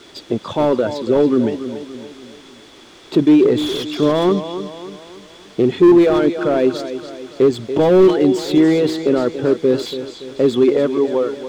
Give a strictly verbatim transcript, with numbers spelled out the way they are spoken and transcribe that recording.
and called us as older men to be as strong in who we are in Christ, as bold and serious in our purpose as we ever were.